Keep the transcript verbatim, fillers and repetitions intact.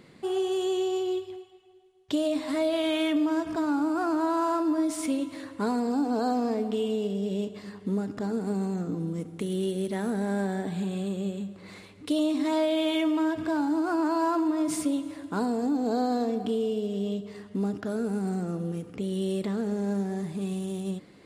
के हर मकाम से आगे मकाम तेरा है, कि हर मकाम से आगे मकाम तेरा है।